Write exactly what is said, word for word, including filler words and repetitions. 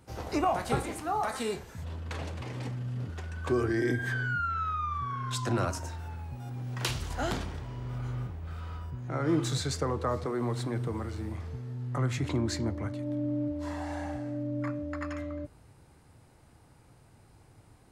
Ivo, tati, was ist los? Tati. Kolik? čtrnáct. Já vím, co se stalo tátovi, moc mě to mrzí. Ale všichni musíme platit.